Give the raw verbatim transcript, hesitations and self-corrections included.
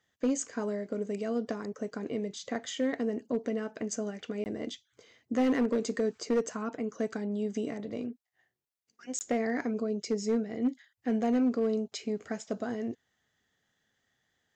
face color, go to the yellow dot and click on image texture, and then open up and select my image. Then I'm going to go to the top and click on U V editing. Once there, I'm going to zoom in, and then I'm going to press the button.